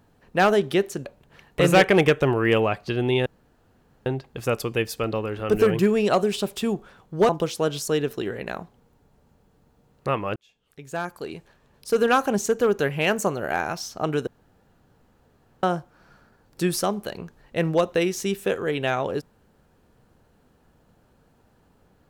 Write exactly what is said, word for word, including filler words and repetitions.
Now they get to... But is that going to get them reelected in the end? If that's what they've spent all their time doing? But they're doing other stuff too. What accomplished legislatively right now? Not much. Exactly. So they're not going to sit there with their hands on their ass under the... Uh, do something. And what they see fit right now is...